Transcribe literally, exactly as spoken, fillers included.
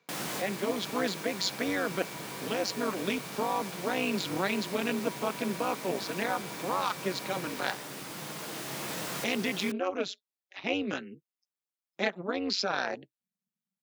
and goes for his big spear, but Lesnar leapfrogged Reigns, and Reigns went into the fucking buckles, and now Brock is coming back. And did you notice Heyman at ringside